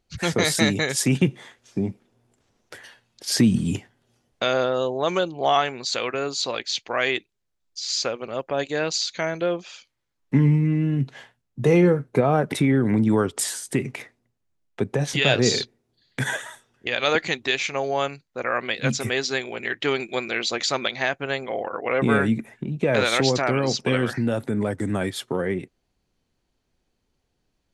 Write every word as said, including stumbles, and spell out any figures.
So C, C, C, C. Uh, lemon lime sodas, so like Sprite, Seven Up, I guess, kind of. Mm, they're God tier when you are sick, but that's about Yes. it. Yeah, another conditional one that are ama that's You, amazing when you're doing when there's like something happening or yeah, whatever, you you got and a then the rest of sore the time is throat. whatever. There's nothing like a nice Sprite.